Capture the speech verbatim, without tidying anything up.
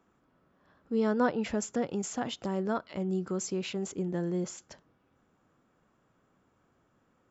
We are not interested in such dialogue and negotiations in the least.